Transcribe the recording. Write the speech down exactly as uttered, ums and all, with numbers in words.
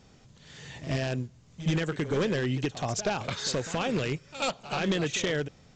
And you never could go in there, you get tossed out. So finally, I'm in a chair